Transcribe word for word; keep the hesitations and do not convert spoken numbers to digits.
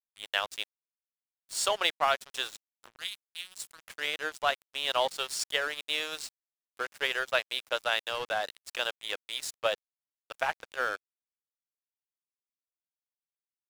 be announcing so many products, which is great news for creators like me, and also scary news for creators like me, because I know that it's going to be a beast. But the fact that they're